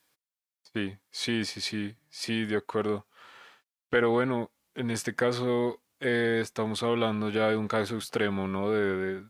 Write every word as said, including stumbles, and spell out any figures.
Sí, sí, sí, sí, sí, de acuerdo. Pero bueno, en este caso eh, estamos hablando ya de un caso extremo, ¿no? De, de-